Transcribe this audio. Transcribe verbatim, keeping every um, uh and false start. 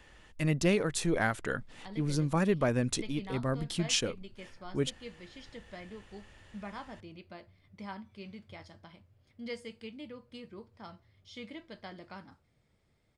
And a day or two after, he was invited by them to eat a barbecued show, which बढ़ावा देने पर ध्यान केंद्रित किया जाता है, जैसे किडनी रोग की रोकथाम, शीघ्र पता लगाना,